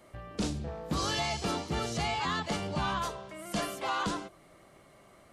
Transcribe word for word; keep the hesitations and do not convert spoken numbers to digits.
Voulez-vous coucher avec moi ce soir?